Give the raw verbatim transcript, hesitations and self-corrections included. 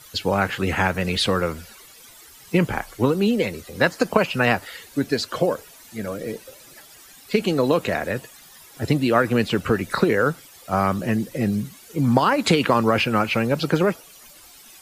this will actually have any sort of impact. Will it mean anything? That's the question I have with this court. You know, it, taking a look at it, I think the arguments are pretty clear. Um, and, and my take on Russia not showing up is because Russia